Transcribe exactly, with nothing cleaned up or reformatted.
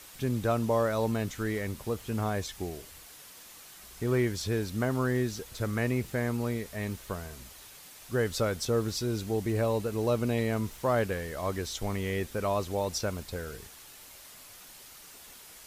Clifton Dunbar Elementary and Clifton High School. He leaves his memories to many family and friends. Graveside services will be held at eleven a.m. Friday, August twenty-eighth at Oswald Cemetery.